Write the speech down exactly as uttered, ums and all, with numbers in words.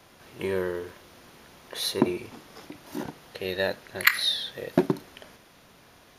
your city. Okay, that that's it.